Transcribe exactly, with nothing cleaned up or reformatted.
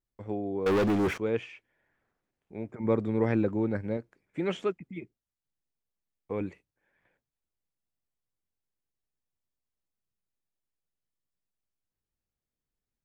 نروحوا وادي الوشواش. وممكن برضو نروح اللاجونة، هناك في نشاطات كتير. قول لي.